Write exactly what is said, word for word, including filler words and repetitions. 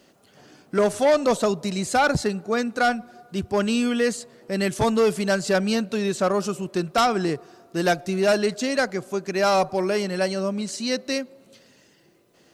Los fondos a utilizar se encuentran disponibles en el Fondo de Financiamiento y Desarrollo Sustentable de la Actividad Lechera, que fue creada por ley en el año dos mil siete,